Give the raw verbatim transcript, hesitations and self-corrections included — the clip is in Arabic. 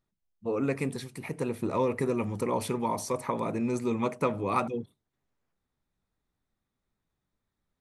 بقول لك انت شفت الحته اللي في الاول كده لما طلعوا شربوا على السطح وبعدين نزلوا المكتب وقعدوا.